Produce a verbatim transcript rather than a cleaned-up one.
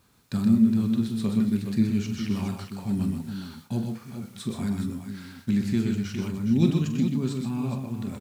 dann wird es zu einem militärischen Schlag kommen. Ob zu einem militärischen Schlag nur durch die U S A oder